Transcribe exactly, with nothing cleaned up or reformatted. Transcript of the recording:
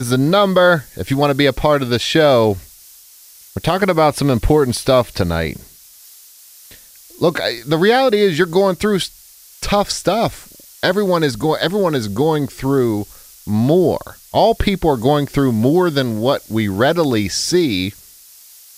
is a number if you want to be a part of the show. We're talking about some important stuff tonight. Look, I, the reality is you're going through tough stuff. Everyone is going everyone is going through more. All people are going through more than what we readily see.